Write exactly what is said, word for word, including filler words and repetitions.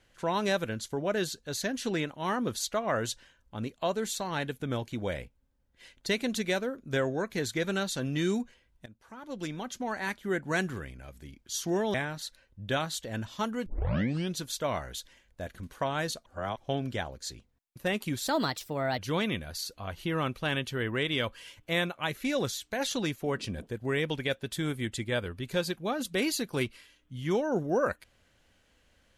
strong evidence for what is essentially an arm of stars on the other side of the Milky Way. Taken together, their work has given us a new and probably much more accurate rendering of the swirl gas, dust, and hundreds of millions of stars that comprise our home galaxy. Thank you so much for uh, joining us uh, here on Planetary Radio, and I feel especially fortunate that we're able to get the two of you together because it was basically your work